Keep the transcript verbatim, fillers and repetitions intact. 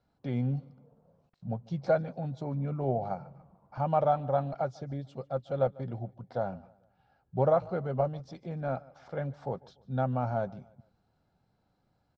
teng mokitlane o ntse o nyoloha ha marangrang a tshebetso a tswela pele ho putlama. Borakgwebo ba metse ena Frankfurt Namahadi